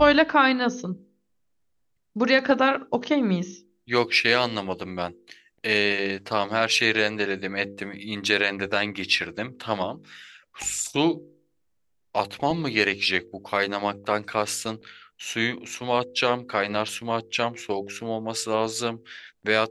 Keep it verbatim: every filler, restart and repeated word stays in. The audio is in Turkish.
Öyle kaynasın. Buraya kadar okey miyiz? Yok şeyi anlamadım ben. Ee, tamam her şeyi rendeledim ettim. İnce rendeden geçirdim. Tamam. Su atmam mı gerekecek bu kaynamaktan kastın? Suyu su mu atacağım? Kaynar su mu atacağım? Soğuk su mu olması lazım? Veya